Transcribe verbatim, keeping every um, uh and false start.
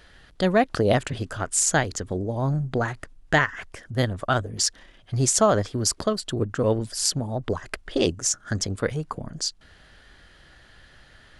Directly after he caught sight of a long black back, then of others, and he saw that he was close to a drove of small black pigs hunting for acorns.